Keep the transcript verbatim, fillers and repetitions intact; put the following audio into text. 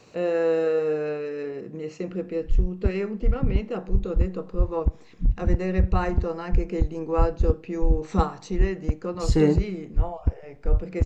eh, mi è sempre piaciuto e ultimamente appunto ho detto provo a vedere Python anche che è il linguaggio più facile, dicono Sì, così, no? Ecco, perché